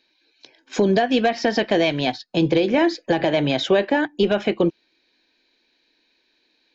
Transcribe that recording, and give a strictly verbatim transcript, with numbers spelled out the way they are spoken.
Fundà diverses acadèmies, entre elles l'Acadèmia Sueca, i va fer concerts.